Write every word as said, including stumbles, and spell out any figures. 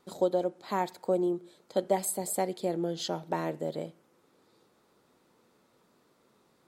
خدا رو پرت کنیم تا دست از سر کرمانشاه برداره.